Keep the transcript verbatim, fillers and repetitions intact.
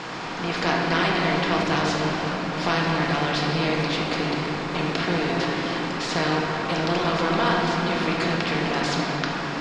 And you've got nine hundred twelve thousand five hundred dollars a year that you could improve. So in a little over a month, you've recouped your investment.